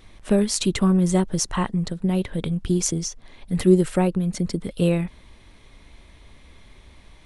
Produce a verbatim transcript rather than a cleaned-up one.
First, he tore Mazeppa's patent of knighthood in pieces and threw the fragments into the air.